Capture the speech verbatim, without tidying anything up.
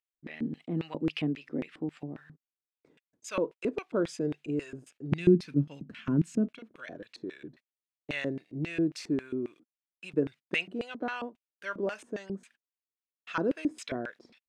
been and what we can be grateful for. So if a person is new to the whole concept of gratitude and new to even thinking about their blessings, how do they start